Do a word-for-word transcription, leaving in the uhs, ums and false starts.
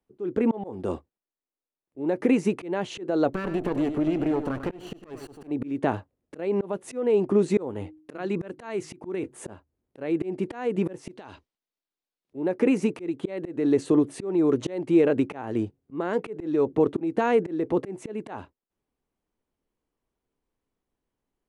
Il primo mondo. Una crisi che nasce dalla perdita di equilibrio tra crescita e sostenibilità, tra innovazione e inclusione, tra libertà e sicurezza, tra identità e diversità. Una crisi che richiede delle soluzioni urgenti e radicali, ma anche delle opportunità e delle potenzialità.